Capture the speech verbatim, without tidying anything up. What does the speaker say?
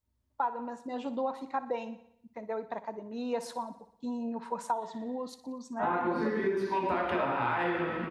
mas me ajudou a ficar bem, entendeu? Ir para academia, suar um pouquinho, forçar os músculos, né? Ah, conseguir descontar aquela raiva.